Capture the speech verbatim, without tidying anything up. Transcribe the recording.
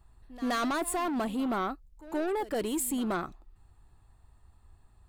नामाचा महिमा कोण करी सीमा.